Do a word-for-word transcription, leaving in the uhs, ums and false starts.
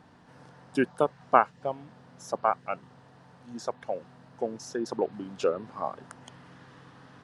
奪得八金十八銀二十銅共四十六面獎牌